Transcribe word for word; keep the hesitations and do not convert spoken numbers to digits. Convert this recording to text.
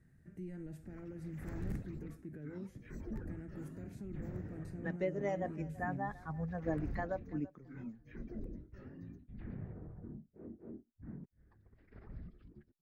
En les paraules infames contra els picadors que en acostar-se al vol pensaven... La pedra era pintada amb una delicada policromia.